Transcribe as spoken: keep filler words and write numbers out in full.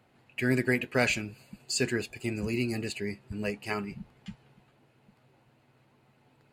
During the Great Depression, citrus became the leading industry in Lake County.